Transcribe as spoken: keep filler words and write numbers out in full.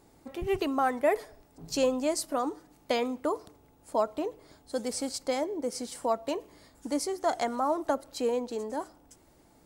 Quantity demanded changes from ten to fourteen. So, this is ten, this is fourteen, this is the amount of change in the